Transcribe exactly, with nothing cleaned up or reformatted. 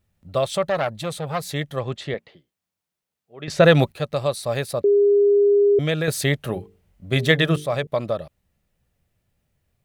ଦଶଟା ରାଜ୍ୟସଭା ସିଟ୍ ରହୁଛି ଏଠି। ଓଡ଼ିଶାରେ ମୁଖ୍ୟତଃ ଶହେ ସତ ଏମ୍ ଏଲ୍ ଏ ସିଟ୍‌ରୁ ବିଜେଡ଼ିରୁ ଶହେ ପନ୍ଦର